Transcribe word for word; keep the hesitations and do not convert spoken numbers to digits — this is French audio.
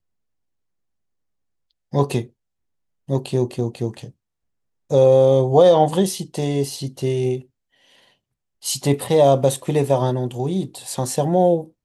Ok, ok, ok, ok, ok. Euh, ouais, en vrai, si t'es, si t'es, si t'es prêt à basculer vers un Android, sincèrement,